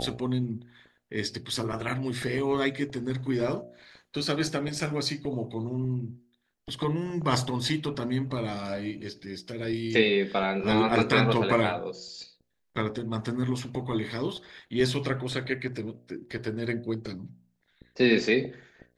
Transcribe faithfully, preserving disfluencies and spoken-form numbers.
se ponen este, pues, a ladrar muy feo, hay que tener cuidado. Entonces, a veces también salgo así como con un, pues con un bastoncito también para este, estar ahí Sí, para al, no al mantenerlos tanto, para, alejados. para te- mantenerlos un poco alejados. Y es otra cosa que hay que, te- te- que tener en cuenta, ¿no? Sí, sí, sí.